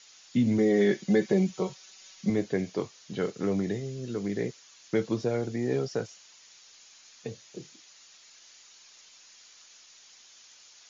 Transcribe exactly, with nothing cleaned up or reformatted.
y me, me tentó, me tentó. Yo lo miré, lo miré, me puse a ver videos así. Este,